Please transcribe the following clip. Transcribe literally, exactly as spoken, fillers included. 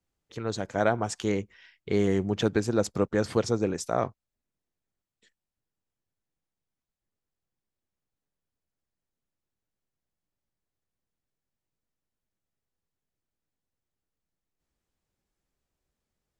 quien lo sacara más que eh, muchas veces las propias fuerzas del Estado.